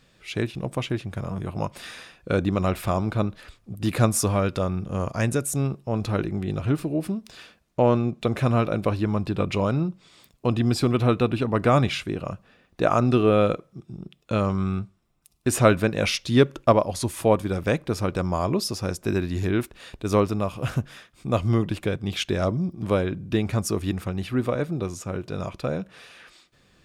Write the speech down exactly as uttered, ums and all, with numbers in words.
Schälchen, Opferschälchen, keine Ahnung, wie auch immer, äh, die man halt farmen kann. Die kannst du halt dann äh, einsetzen und halt irgendwie nach Hilfe rufen. Und dann kann halt einfach jemand dir da joinen. Und die Mission wird halt dadurch aber gar nicht schwerer. Der andere ähm, ist halt, wenn er stirbt, aber auch sofort wieder weg. Das ist halt der Malus. Das heißt, der, der dir hilft, der sollte nach, nach Möglichkeit nicht sterben, weil den kannst du auf jeden Fall nicht reviven. Das ist halt der Nachteil.